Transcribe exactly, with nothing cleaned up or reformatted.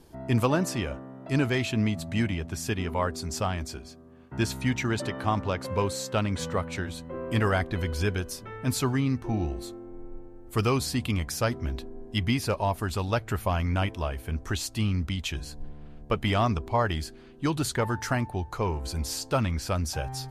In Valencia, innovation meets beauty at the City of Arts and Sciences. This futuristic complex boasts stunning structures, interactive exhibits, and serene pools. For those seeking excitement, Ibiza offers electrifying nightlife and pristine beaches. But beyond the parties, you'll discover tranquil coves and stunning sunsets.